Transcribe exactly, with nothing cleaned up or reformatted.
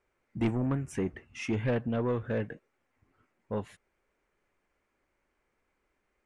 The woman said she had never heard of